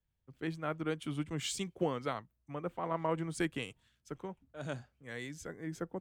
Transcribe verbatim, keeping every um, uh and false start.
Não fez nada durante os últimos cinco anos. Ah, manda falar mal de não sei quem. Sacou? Uhum. E aí isso, isso acontece.